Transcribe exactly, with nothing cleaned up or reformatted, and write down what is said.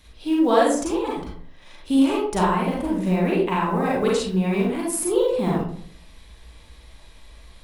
He was dead. He had died at the very hour at which Miriam had seen him.